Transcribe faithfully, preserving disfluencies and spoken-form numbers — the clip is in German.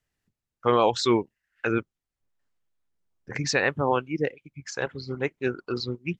Vor allem auch so, also, da kriegst du halt einfach an jeder Ecke kriegst du einfach so lecker, so richtig